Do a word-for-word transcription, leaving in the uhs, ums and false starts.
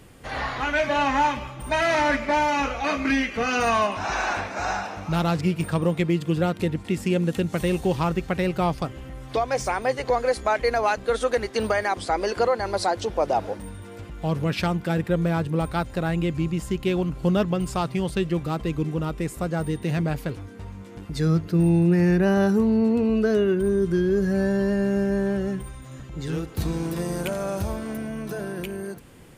हमें वहां बार बार अमेरिका। नाराजगी की खबरों के बीच गुजरात के डिप्टी सीएम नितिन पटेल को हार्दिक पटेल का ऑफर। तो हमें सामेથી कांग्रेस पार्टी ने बात करशो कि नितिनभाई ने आप शामिल करो ने हमें साचू पद आपो। और वर्षांत कार्यक्रम में आज मुलाकात कराएंगे बीबीसी के उन हुनरमंद साथियों से जो गाते गुनगुनाते सजा देते हैं महफिल। जो तू मेरा हमदर्द है, जो तू मेरा